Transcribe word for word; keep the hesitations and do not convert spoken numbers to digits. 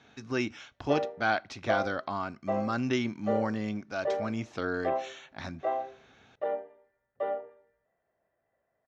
put back together on Monday morning, the twenty-third, and